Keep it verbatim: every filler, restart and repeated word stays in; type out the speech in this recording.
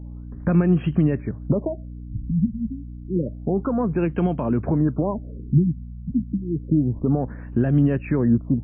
ta magnifique miniature. D'accord? On commence directement par le premier point. C'est justement la miniature YouTube